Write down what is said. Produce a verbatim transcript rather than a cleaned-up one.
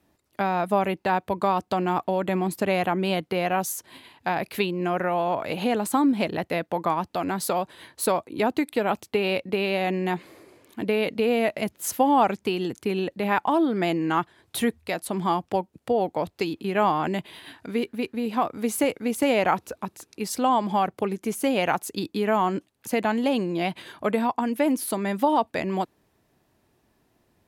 uh, varit där på gatorna och demonstrerat med deras uh, kvinnor, och hela samhället är på gatorna. Så, så jag tycker att det, det är en... Det, det är ett svar till, till det här allmänna trycket som har på, pågått i Iran. Vi, vi, vi, har, vi, se, vi ser att, att islam har politiserats i Iran sedan länge, och det har använts som en vapen mot